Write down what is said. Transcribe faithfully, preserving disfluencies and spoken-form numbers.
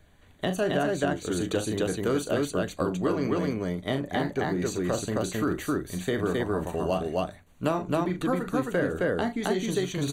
Anti-vaxxers are suggesting that those experts are willingly and actively suppressing the truth in favor of a harmful lie. Now, now to be perfectly fair, accusations